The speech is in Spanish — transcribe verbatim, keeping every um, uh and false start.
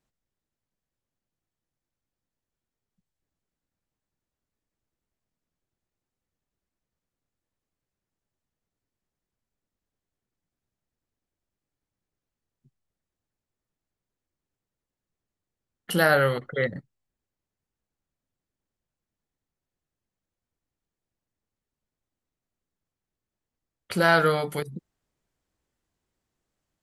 Claro que claro, pues